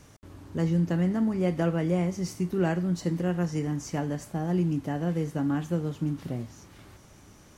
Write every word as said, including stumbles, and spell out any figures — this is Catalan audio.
L'Ajuntament de Mollet del Vallès és titular d'un centre residencial d'estada limitada des de març de dos mil tres.